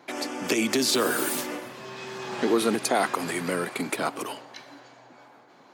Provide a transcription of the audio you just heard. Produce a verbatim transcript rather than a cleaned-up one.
they deserve. It was an attack on the American capital.